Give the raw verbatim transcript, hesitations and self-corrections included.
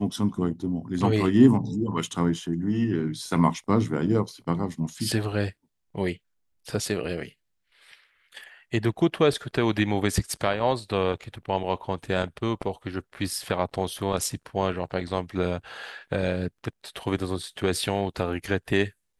fonctionne correctement. Les Oui, employés vont dire, bah, je travaille chez lui, euh, si ça marche pas, je vais ailleurs, c'est pas grave, je m'en c'est fiche. vrai. Oui, ça c'est vrai, oui. Et du coup, toi, est-ce que tu as eu des mauvaises expériences de- que tu pourras me raconter un peu pour que je puisse faire attention à ces points, genre par exemple, euh, euh, peut-être te trouver dans une situation où tu as regretté.